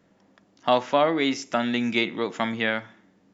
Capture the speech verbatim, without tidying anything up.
how far away is Tanglin Gate Road from here